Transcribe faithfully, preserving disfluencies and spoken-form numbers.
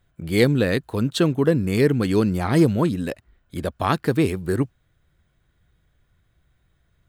கேம்ல கொஞ்சம் கூட நேர்மையோ நியாயமோ இல்ல, இத பாக்கவே வெறுப்